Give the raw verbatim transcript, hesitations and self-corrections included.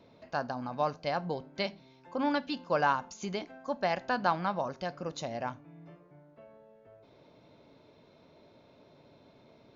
da una volta a botte con una piccola abside coperta da una volta a crociera.